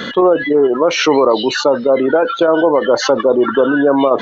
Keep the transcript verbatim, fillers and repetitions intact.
abaturage bashobora gusagarira cyangwa bagasagarirwa n'inyamaswa.